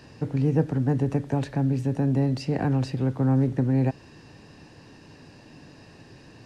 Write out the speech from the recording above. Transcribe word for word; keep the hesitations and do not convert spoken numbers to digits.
L'acollida permet detectar els canvis de tendència en el cicle econòmic de manera